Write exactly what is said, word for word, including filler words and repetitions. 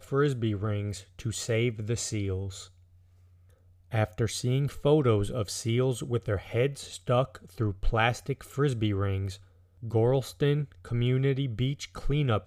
Frisbee rings to save the seals. After seeing photos of seals with their heads stuck through plastic Frisbee rings, Gorleston Community Beach Cleanup